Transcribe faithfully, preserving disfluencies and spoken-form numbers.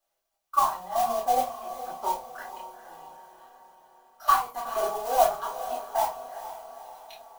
ก่อนหน้านี้ก็ยังเห็นกับตัวกันใครจะไปรู้หรอทำผิดแบบ